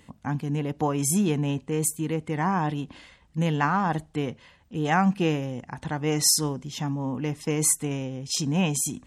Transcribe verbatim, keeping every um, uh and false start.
anche nelle poesie, nei testi letterari, nell'arte e anche attraverso, diciamo, le feste cinesi.